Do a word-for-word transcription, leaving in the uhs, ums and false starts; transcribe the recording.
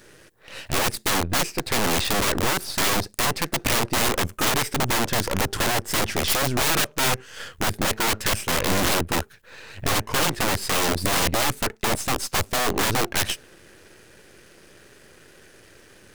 And it's by this determination that Ruth Sims entered the pantheon of greatest inventors of the twentieth century. She's right up there with Nikola Tesla in my book. And according to Miz Sims, the idea for instant stuffing wasn't actually